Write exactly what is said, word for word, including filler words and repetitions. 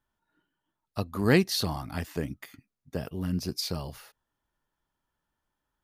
A great song, I think, that lends itself